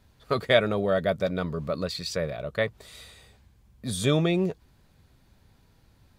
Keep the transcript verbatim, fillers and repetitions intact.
Okay, I don't know where I got that number, but let's just say that, okay? Zooming